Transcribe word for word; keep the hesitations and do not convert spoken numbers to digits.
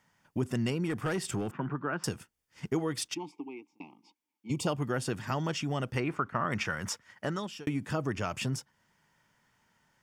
with the Name Your Price tool from Progressive. It works just the way it sounds. You tell Progressive how much you want to pay for car insurance, and they'll show you coverage options